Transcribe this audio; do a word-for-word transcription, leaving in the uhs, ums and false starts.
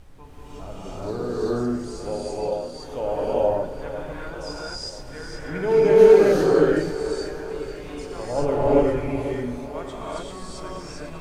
We know that